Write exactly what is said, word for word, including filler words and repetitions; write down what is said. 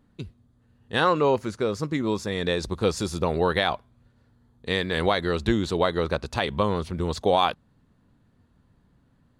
And I don't know if it's because some people are saying that it's because sisters don't work out. And, and white girls do, so white girls got the tight bones from doing squat.